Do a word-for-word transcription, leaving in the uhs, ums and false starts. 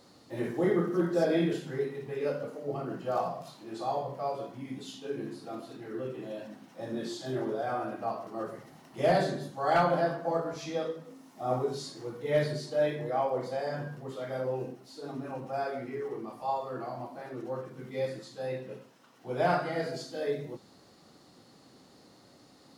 And if we recruit that industry, it could be up to four hundred jobs. And it's all because of you, the students that I'm sitting here looking at, and this center with Alan and Doctor Murphy. Gadsden's proud to have a partnership uh, with, with Gadsden State. We always have. Of course, I got a little sentimental value here with my father and all my family working through Gadsden State. But without Gadsden State,